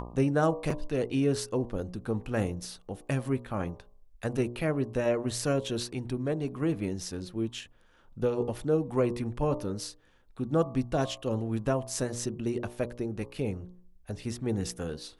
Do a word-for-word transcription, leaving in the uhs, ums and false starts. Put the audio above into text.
They now kept their ears open to complaints of every kind, and they carried their researches into many grievances which, though of no great importance, could not be touched on without sensibly affecting the king and his ministers.